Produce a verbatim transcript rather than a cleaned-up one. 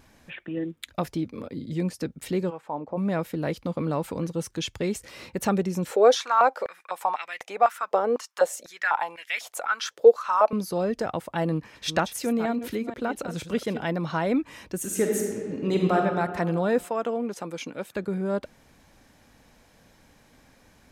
spielen. Auf die jüngste Pflegereform kommen wir ja vielleicht noch im Laufe unseres Gesprächs. Jetzt haben wir diesen Vorschlag vom Arbeitgeberverband, dass jeder einen Rechtsanspruch haben sollte auf einen stationären Pflegeplatz, also sprich in einem Heim. Das ist jetzt nebenbei bemerkt keine neue Forderung, das haben wir schon öfter gehört.